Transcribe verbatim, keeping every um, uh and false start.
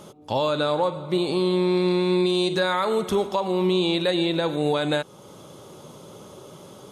قال رب إني دعوت قومي ليلا ونهارا